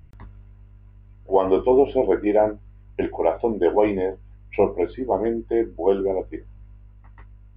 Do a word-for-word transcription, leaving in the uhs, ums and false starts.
Cuando todos se retiran, el corazón de Weiner sorpresivamente vuelve a latir.